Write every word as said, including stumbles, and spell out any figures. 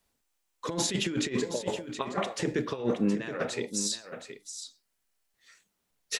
constituted, constituted of archetypical narratives. narratives.